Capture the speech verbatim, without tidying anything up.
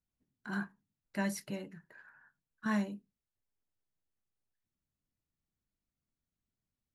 あ、外資系だ。はい。